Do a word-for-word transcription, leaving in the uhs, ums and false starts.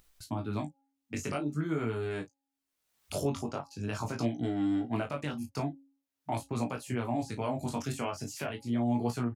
à deux ans. Mais c'était pas non plus euh, trop trop tard. C'est-à-dire qu'en fait, on on, on n'a pas perdu de temps en se posant pas dessus avant. On s'est vraiment concentré sur satisfaire les clients, grossir le